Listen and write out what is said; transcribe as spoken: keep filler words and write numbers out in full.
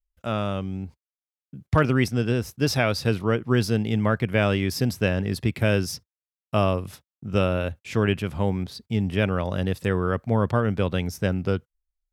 um, part of the reason that this this house has r- risen in market value since then is because of the shortage of homes in general. And if there were more apartment buildings, then the